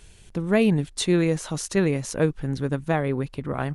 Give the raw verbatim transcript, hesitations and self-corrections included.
The reign of Tullius Hostilius opens with a very wicked rhyme.